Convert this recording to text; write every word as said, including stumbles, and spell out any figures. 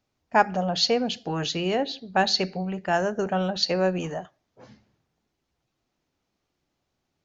Cap de les seves poesies va ser publicada durant la seva vida.